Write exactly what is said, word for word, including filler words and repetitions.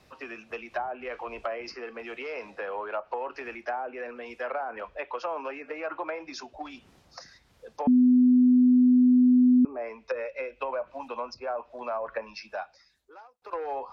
dell'Italia con i paesi del Medio Oriente o i rapporti dell'Italia nel Mediterraneo. Ecco, sono degli, degli argomenti su cui poi e dove appunto non si ha alcuna organicità. L'altro